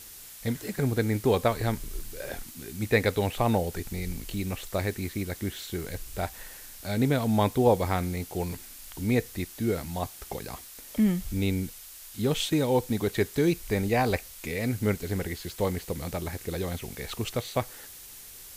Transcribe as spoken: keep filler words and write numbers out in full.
Hei, mitenkä muuten niin tuo, tää on ihan, mitenkä tuon sanotit, niin kiinnostaa heti siitä kysyä, että ää, nimenomaan tuo vähän niin kuin, kun miettii työmatkoja, mm. niin jos siellä oot niin kuin, että siellä töitten jälkeen, myö nyt esimerkiksi siis toimistomme on tällä hetkellä Joensuun keskustassa,